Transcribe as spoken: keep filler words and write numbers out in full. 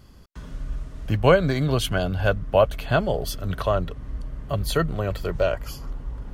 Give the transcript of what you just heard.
The boy and the Englishman had bought camels and climbed uncertainly onto their backs.